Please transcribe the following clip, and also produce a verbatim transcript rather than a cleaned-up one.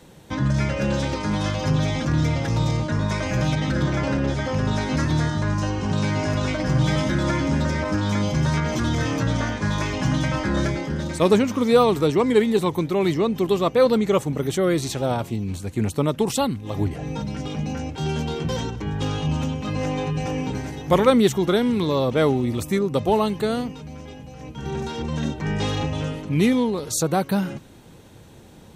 Salutacions cordials de Joan Miravilles al control i Joan Tortosa a peu de micròfon, perquè això és i serà fins d'aquí una estona torçant l'agulla. Parlarem i escoltarem la veu i l'estil de Paul Anka, Neil Sedaka,